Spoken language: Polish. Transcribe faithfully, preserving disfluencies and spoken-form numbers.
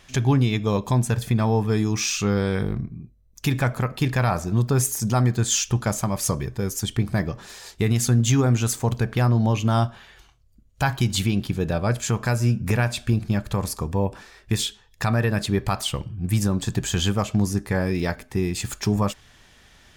Szczególnie jego koncert finałowy już kilka, kilka razy. No to jest, dla mnie to jest sztuka sama w sobie, to jest coś pięknego. Ja nie sądziłem, że z fortepianu można takie dźwięki wydawać, przy okazji grać pięknie aktorsko, bo wiesz, kamery na ciebie patrzą, widzą, czy ty przeżywasz muzykę, jak ty się wczuwasz.